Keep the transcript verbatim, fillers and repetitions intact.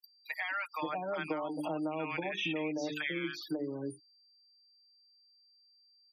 The Aragorn, the Aragorn are now, are now both known as Age Slayers.